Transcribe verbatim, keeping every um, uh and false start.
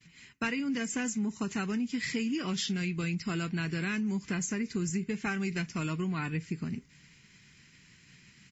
برای اون دسته از مخاطبانی که خیلی آشنایی با این طالاب ندارن مختصری توضیح بفرمایید و طالاب رو معرفی کنید.